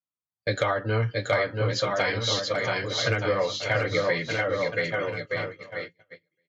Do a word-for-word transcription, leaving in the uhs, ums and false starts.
A gardener, a gardener, sometimes, sometimes, and a girl, carrying a baby, carrying a baby, carrying a baby.